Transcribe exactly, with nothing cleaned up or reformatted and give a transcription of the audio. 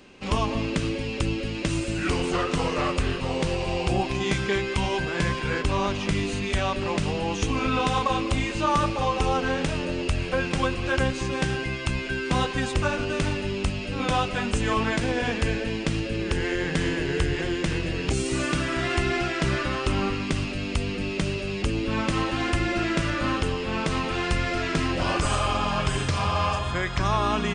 Luz ancora vivo, occhi che come crepaci si aprono sulla banchisa polare, e il tuo interesse fa disperdere l'attenzione. Fecali